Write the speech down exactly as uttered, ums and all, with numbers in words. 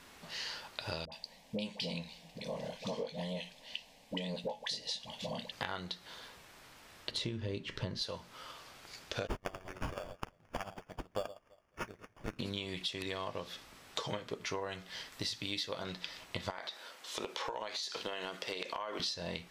uh, making your uh, notebook, and you're doing the boxes, I find. And a two H pencil, new to the art of comic book drawing. This would be useful, and in fact, for the price of ninety-nine p, I would say